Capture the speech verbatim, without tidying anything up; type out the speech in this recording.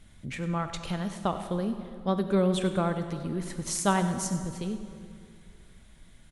remarked Kenneth thoughtfully, while the girls regarded the youth with silent sympathy.